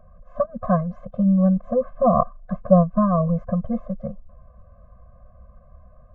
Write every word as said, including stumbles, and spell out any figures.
Sometimes the king went so far as to avow his complicity.